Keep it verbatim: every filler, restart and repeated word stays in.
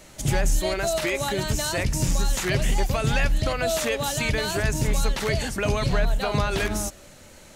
Stress when I spit, cause the sex is a trip. If I left on a ship, she done dress me so quick. Blow her breath on my lips.